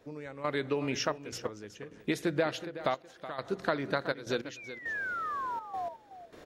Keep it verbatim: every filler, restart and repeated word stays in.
unu ianuarie două mii șaptesprezece, este de așteptat ca atât calitatea rezerviștilor